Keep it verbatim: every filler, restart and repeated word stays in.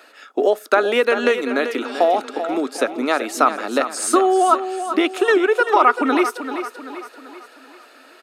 Och ofta leder lögner till hat och motsättningar i samhället. Så det är klurigt att vara journalist.